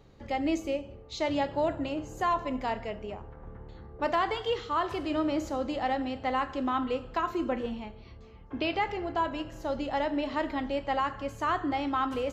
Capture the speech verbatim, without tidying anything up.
करने से शरिया कोर्ट ने साफ इनकार कर दिया। बता दें कि हाल के दिनों में सऊदी अरब में तलाक के मामले काफ़ी बढ़े हैं। डेटा के मुताबिक सऊदी अरब में हर घंटे तलाक के सात नए मामले